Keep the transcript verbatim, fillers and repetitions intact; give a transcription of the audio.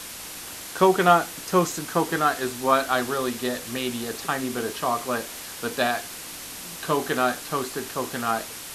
Coconut, toasted coconut is what I really get. Maybe a tiny bit of chocolate, but that coconut, toasted coconut